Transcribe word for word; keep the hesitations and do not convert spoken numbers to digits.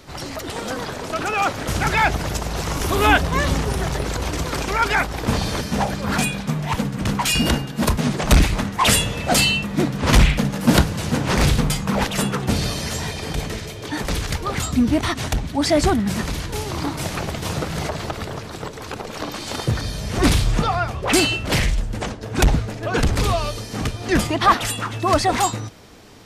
闪开点！让开！走开！都让开！ 你们别怕，我是来救你们的。别怕，躲我身后。